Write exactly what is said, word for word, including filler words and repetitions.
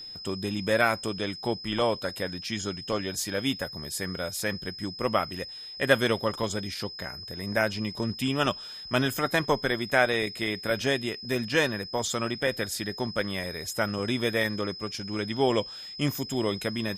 deliberato del copilota che ha deciso di togliersi la vita, come sembra sempre più probabile, è davvero qualcosa di scioccante. Le indagini continuano, ma nel frattempo, per evitare che tragedie del genere possano ripetersi, le compagnie aeree stanno rivedendo le procedure di volo. In futuro in cabina